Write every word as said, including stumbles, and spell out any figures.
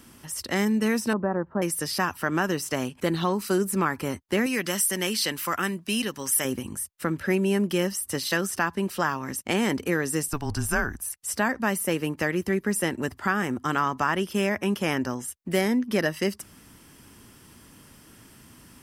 And there's no better place to shop for Mother's Day than Whole Foods Market. They're your destination for unbeatable savings, from premium gifts to show-stopping flowers and irresistible desserts. Start by saving thirty-three percent with Prime on all body care and candles. Then get a fifty